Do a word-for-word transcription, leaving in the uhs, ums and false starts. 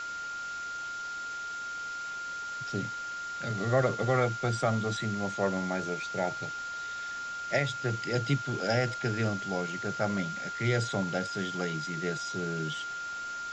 Sim. Agora, agora pensando assim de uma forma mais abstrata, esta é tipo a ética deontológica também, a criação dessas leis e desses